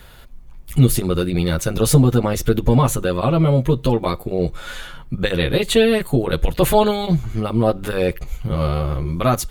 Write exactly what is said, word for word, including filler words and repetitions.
Nu sâmbătă dimineața, într-o sâmbătă mai spre după masă de vară, mi-am umplut torba cu bere rece, cu reportofonul, l-am luat de uh, braț